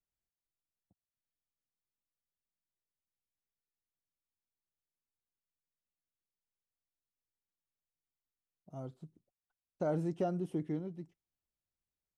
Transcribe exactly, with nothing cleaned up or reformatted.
Artık terzi kendi söküğünü dik.